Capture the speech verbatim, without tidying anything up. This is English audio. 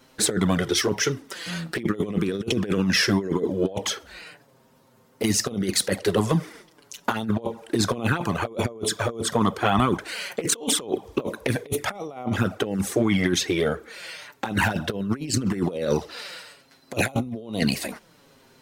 a certain amount of disruption. People are going to be a little bit unsure about what is going to be expected of them and what is going to happen, how, how it's how it's going to pan out. It's also, look, if, if Pat Lam had done four years here and had done reasonably well, but hadn't won anything,